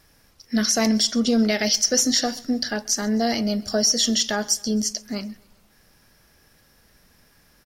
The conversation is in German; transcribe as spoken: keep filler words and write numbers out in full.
Nach seinem Studium der Rechtswissenschaften trat Sander in den preußischen Staatsdienst ein.